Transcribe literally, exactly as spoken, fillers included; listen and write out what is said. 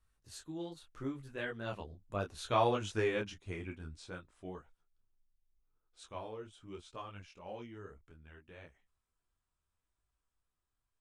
The schools proved their mettle by the scholars they educated and sent forth, scholars who astonished all Europe in their day.